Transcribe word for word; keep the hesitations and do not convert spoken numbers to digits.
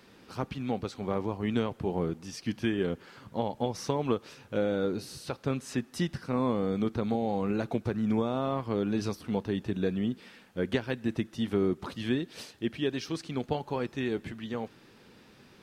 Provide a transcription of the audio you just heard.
Rapidement, parce qu'on va avoir une heure pour euh, discuter euh, en, ensemble. Euh, certains de ces titres, hein, notamment La Compagnie Noire, euh, Les Instrumentalités de la Nuit, euh, Garrett, détective euh, privé. Et puis il y a des choses qui n'ont pas encore été euh, publiées en